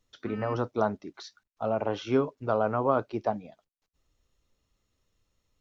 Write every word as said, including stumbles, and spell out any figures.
als Pirineus Atlàntics, a la regió de la Nova Aquitània.